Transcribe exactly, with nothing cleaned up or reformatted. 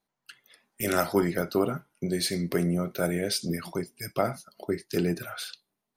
En la Judicatura desempeñó tareas de juez de paz, juez de letras.